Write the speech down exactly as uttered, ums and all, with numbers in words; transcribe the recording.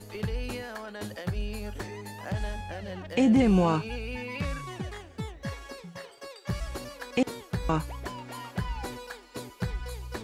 Aidez-moi. Aidez-moi.